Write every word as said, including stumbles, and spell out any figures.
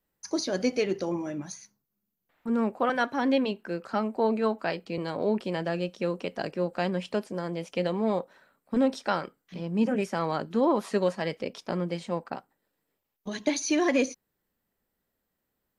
少しは出てると思います。このコロナパンデミック、観光業界っていうのは大きな打撃を受けた業界の一つなんですけども、この期間、えー、みどりさんはどう過ごされてきたのでしょうか？私はです